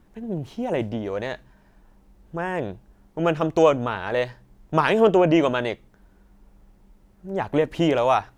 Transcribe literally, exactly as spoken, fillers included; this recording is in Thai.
แม่งเป็นเหี้ยอะไรดีวะเนี่ยแม่งมันทำตัวหมาเลยหมาที่ทำตัวดีกว่ามันอีกอยากเรียกพี่แล้วว่ะ